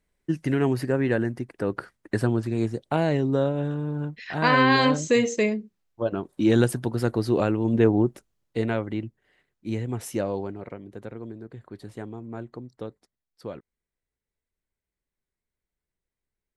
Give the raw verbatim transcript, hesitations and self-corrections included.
Él tiene una música viral en TikTok. Esa música que dice I love, I Ah, love. sí, sí. Bueno, y él hace poco sacó su álbum debut en abril y es demasiado bueno. Realmente te recomiendo que escuches. Se llama Malcolm Todd, su álbum.